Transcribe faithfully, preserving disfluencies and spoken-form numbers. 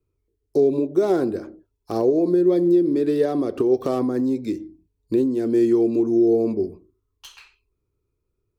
Omuganda awoomerwa nnyo emmere y'amatooke amanyige n'ennyama ey'omu luwombo.